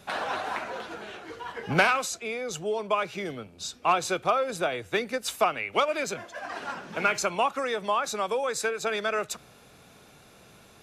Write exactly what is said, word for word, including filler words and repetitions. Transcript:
Mouse ears worn by humans. I suppose they think it's funny. Well, it isn't. It makes a mockery of mice, and I've always said it's only a matter of time.